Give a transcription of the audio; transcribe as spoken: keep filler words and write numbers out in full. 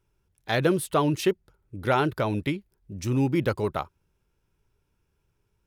Adams town شپ، grant county, جنوبی Dakota